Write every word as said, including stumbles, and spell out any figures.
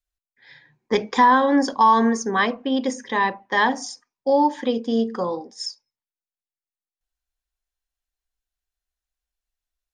The town's arms might be described thus: or fretty gules.